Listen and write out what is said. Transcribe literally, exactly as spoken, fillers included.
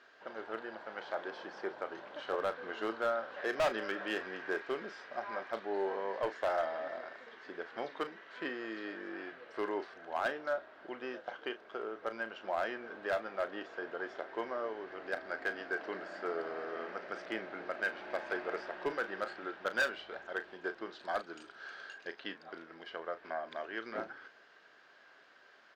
كنظهر لي ما فماش علاش يصير تغيير، الشعورات موجوده، معني بيه نداء تونس، احنا نحبوا اوسع ائتلاف ممكن في ظروف معينه ولتحقيق برنامج معين اللي اعلن عليه السيد رئيس الحكومه، واللي احنا كنداء تونس متمسكين بالبرنامج بتاع السيد رئيس الحكومه اللي يمثل برنامج حركه نداء تونس معدل اكيد بالمشاورات مع مع غيرنا.